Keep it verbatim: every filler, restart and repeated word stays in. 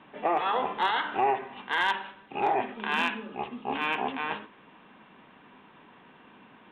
Mau? Ah? Ah? Ah? Ah? Ah? Ah?